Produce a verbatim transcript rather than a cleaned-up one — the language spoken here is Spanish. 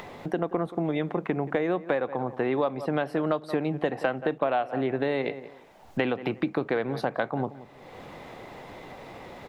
No conozco muy bien porque nunca he ido, pero como te digo, a mí se me hace una opción interesante para salir de, de lo típico que vemos acá como